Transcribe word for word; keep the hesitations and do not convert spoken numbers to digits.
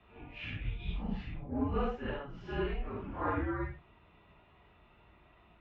H equals one less than the setting of the primary